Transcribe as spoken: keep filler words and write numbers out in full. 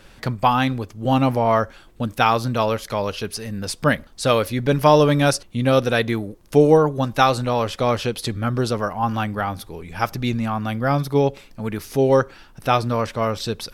combine with one of our one thousand dollars scholarships in the spring. So if you've been following us, you know that I do four one thousand dollars scholarships to members of our online ground school. You have to be in the online ground school, and we do four one thousand dollars scholarships